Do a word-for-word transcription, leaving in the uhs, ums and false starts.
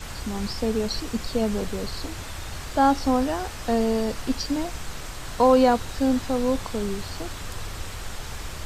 Şimdi onu seriyorsun, ikiye bölüyorsun. Daha sonra e, içine o yaptığın tavuğu koyuyorsun.